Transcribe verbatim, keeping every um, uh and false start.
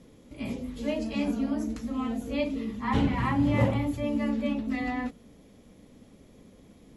which is used to demonstrate earlier and single thing.